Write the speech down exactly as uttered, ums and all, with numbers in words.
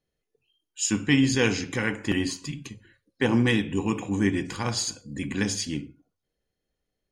Ce paysage caractéristique permet de retrouver les traces des glaciers.